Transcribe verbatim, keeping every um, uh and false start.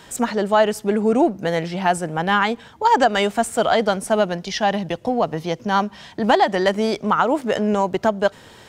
يسمح للفيروس بالهروب من الجهاز المناعي، وهذا ما يفسر أيضا سبب انتشاره بقوة بفيتنام، البلد الذي معروف بأنه بيطبق